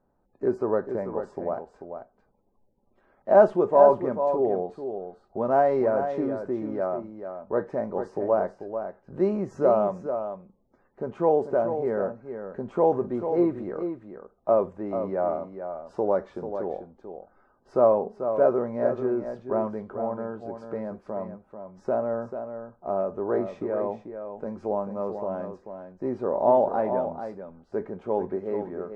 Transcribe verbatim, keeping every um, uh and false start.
is the rectangle, is the rectangle select. select. As with As all with GIMP all tools, tools, when I, when uh, choose, I uh, the, uh, the uh, rectangle, rectangle select, select, these, um, these um, controls, controls down here, down here control the control behavior, the behavior of the, of uh, the uh, selection, selection tool. tool. So, so feathering, feathering edges, edges, rounding corners, corners expand, expand from, from center, center uh, the, ratio, uh, the ratio, things along, things those, along lines. those lines. These are all, These are items, all items that control the behavior.